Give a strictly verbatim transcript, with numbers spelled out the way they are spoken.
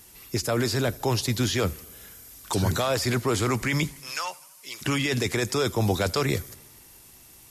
establece la Constitución. Como sí. acaba de decir el profesor Uprimi, no incluye el decreto de convocatoria.